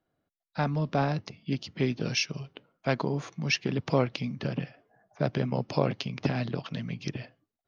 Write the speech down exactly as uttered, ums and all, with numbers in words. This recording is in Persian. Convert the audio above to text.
اما بعد یکی پیدا شد و گفت مشکل پارکینگ داره و به ما پارکینگ تعلق نمیگیره.